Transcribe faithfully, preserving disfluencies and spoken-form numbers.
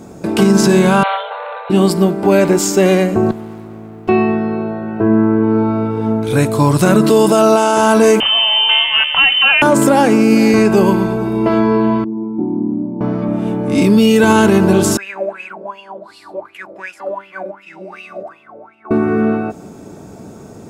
quince años no puede ser. Recordar toda la alegría que has traído y mirar en el cielo